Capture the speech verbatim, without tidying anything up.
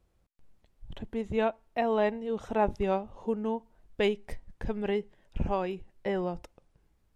Rhybuddio Elen uwchraddio hwnnw beic Cymru rhoi aelod.